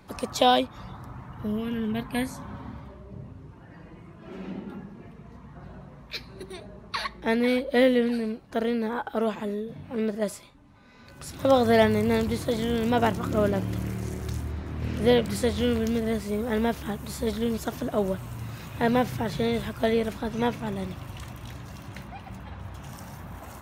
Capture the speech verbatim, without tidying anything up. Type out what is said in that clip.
باكيت شاي، وهنا المركز. أنا اللي مضطرين أروح على المدرسة، بس ما بقدر أنا إن أنا بدي يسجلوني، ما بعرف أقرأ ولا أكتب. إذا بدي يسجلوني بالمدرسة أنا ما بفعل، بدي يسجلوني الصف الأول، أنا ما بفعل عشان يضحكوا علي رفقاتي، ما بفعل أنا.